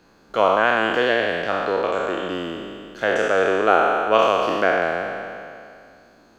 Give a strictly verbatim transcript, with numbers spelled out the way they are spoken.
ก่อนหน้าก็ยังทำตัวปกติดีใครจะไปรู้ล่ะว่าเขาคิดแบบนั้น